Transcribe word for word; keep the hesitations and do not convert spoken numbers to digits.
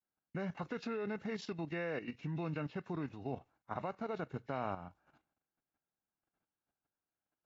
네, 박대철 의원은 페이스북에 이 김 부원장 체포를 두고 아바타가 잡혔다.